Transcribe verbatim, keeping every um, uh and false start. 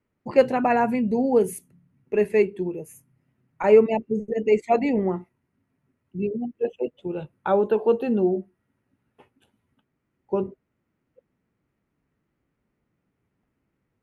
porque eu trabalhava em duas prefeituras. Aí eu me aposentei só de uma, de uma prefeitura. A outra eu continuo. Con